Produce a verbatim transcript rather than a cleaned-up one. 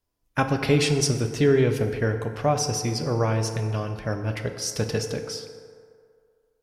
Applications of the theory of empirical processes arise in non-parametric statistics.